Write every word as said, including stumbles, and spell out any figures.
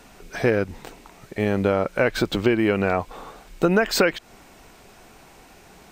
head and uh, exit the video now. The next section